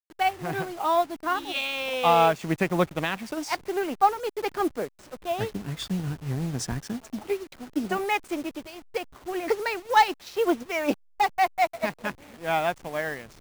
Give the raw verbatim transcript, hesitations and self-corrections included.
bed literally all the time. Yay. Uh, should we take a look at the mattresses? Absolutely. Follow me to the comforts, okay? Are you actually not hearing this accent? What are you talking about? Don't mention it. It's the coolest. Because my wife, she was very... Yeah, that's hilarious.